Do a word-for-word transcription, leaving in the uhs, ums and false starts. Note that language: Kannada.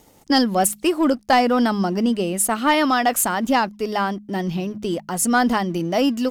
ನಲ್ ವಸತಿ ಹುಡುಕ್ತಾ ಇರೋ ನಮ್ ಮಗನಿಗೆ ಸಹಾಯ ಮಾಡಕ್ ಸಾಧ್ಯ ಆಗ್ತಿಲ್ಲ ಅಂತ್ ನನ್ ಹೆಂಡ್ತಿ ಅಸಮಾಧಾನದಿಂದ ಇದ್ಲು.